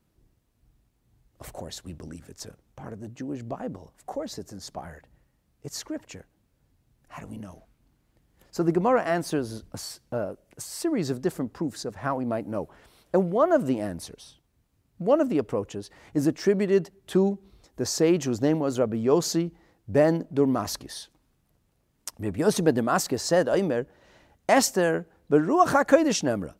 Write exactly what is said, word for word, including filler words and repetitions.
Of course, we believe it's a part of the Jewish Bible. Of course it's inspired. It's scripture. How do we know? So the Gemara answers a, a, a series of different proofs of how we might know. And one of the answers, one of the approaches, is attributed to the sage whose name was Rabbi Yossi ben Durmaskis. Rabbi Yossi ben Durmaskis said, Omer, Esther beruach HaKodesh nemra.